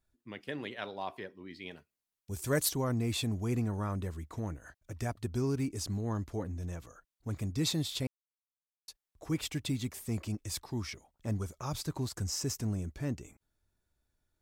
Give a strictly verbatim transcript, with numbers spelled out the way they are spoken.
McKinley out of Lafayette, Louisiana. With threats to our nation waiting around every corner, adaptability is more important than ever. When conditions change, quick strategic thinking is crucial. And with obstacles consistently impending,